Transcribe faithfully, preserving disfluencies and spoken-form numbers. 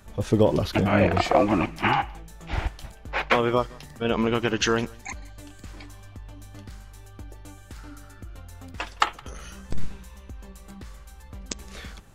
I forgot last game. Right, so I'm gonna... I'll be back in a minute, I'm gonna go get a drink.